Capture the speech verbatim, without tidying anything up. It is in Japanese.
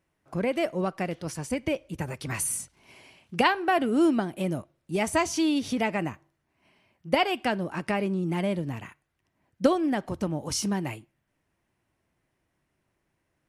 これでお別れとさせていただきます。頑張るウーマンへの優しいひらがな。誰かの明かりになれるなら、どんなことも惜しまない。